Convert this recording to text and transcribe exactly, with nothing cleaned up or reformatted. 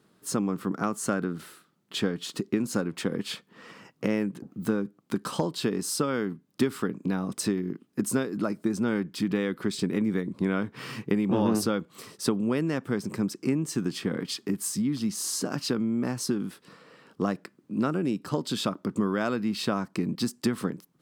someone from outside of church to inside of church, and the the culture is so different now. To it's no like there's no Judeo-Christian anything, you know, anymore. Mm-hmm. So so when that person comes into the church, it's usually such a massive, like, not only culture shock but morality shock, and just different.